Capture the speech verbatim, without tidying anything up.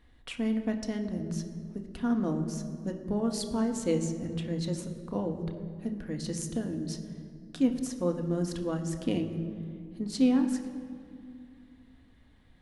Train of attendants with camels that bore spices and treasures of gold and precious stones, gifts for the most wise king, and she asked,